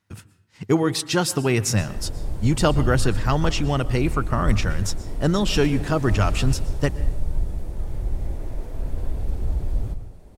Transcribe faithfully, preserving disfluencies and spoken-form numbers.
It works just the way it sounds. You tell Progressive how much you want to pay for car insurance, and they'll show you coverage options that